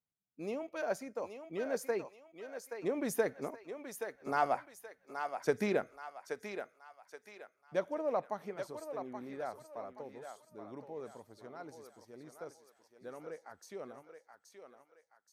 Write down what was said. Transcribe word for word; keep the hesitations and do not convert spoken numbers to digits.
Ni un pedacito, ni un, ni un steak, ni un steak, ni un bistec, ¿no? Ni un bistec, nada, nada. Se tiran, se tiran, se tiran. De acuerdo a la página de Sostenibilidad para Todos del grupo de profesionales y especialistas de nombre Acciona,